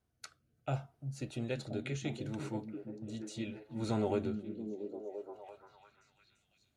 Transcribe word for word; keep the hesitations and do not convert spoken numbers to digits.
Ah! c'est une lettre de cachet qu'il vous faut, dit-il, vous en aurez deux.